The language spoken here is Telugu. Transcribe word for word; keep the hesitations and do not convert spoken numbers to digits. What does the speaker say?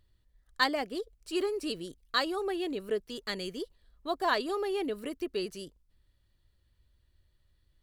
అలాగే చిరంజీవి అయోమయ నివృత్తి అనేది ఒక అయోమయ నివృత్తి పేజీ.